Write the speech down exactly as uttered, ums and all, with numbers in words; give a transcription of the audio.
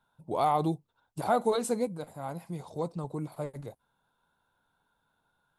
وقعدوا. دي حاجه كويسه جدا، احنا هنحمي اخواتنا وكل حاجه.